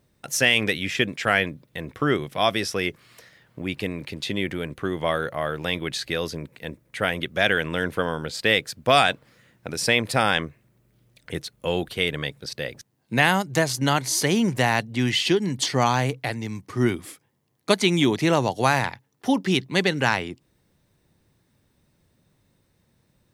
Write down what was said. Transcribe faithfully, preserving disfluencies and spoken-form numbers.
saying that you shouldn't try and improve. Obviously, we can continue to improve our, our language skills and, and try and get better and learn from our mistakes. But at the same time, it's okay to make mistakes. Now, that's not saying that you shouldn't try and improve. ก็จริงอยู่ที่เราบอกว่าพูดผิดไม่เป็นไร